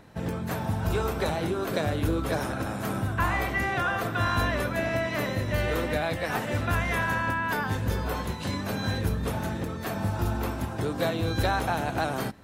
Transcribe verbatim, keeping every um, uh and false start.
Yoga, yoga, yoga. I dey on my way. Yoga, yoga, yoga, yoga.